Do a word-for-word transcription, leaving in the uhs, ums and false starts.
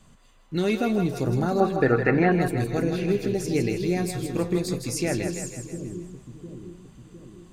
No iban uniformados, pero tenían los mejores rifles y elegían sus propios oficiales.